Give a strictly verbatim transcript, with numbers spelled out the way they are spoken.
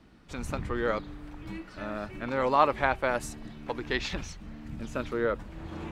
In Central Europe, uh, and there are a lot of half-ass publications in Central Europe.